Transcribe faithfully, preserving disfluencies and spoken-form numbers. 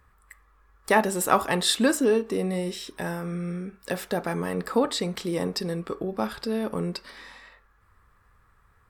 Ja, das ist auch ein Schlüssel, den ich ähm, öfter bei meinen Coaching-Klientinnen beobachte und